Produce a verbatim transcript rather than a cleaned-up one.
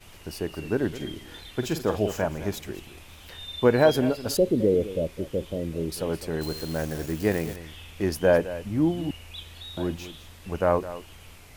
the sacred liturgy, but just their whole family history. But it has a, a secondary effect, which I find very salutary with the men in the beginning, is that you language without